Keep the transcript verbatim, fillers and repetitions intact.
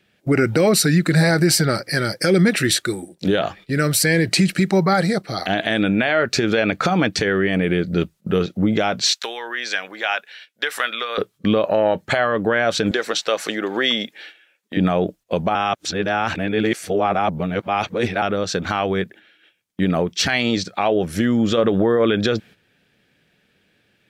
with adults so you can have this in a in an elementary school. Yeah. You know what I'm saying? And teach people about hip hop. And, and the narratives and the commentary in it is the, the we got stories and we got different little, little uh, paragraphs and different stuff for you to read, you know, about it and us and how it, you know, changed our views of the world and just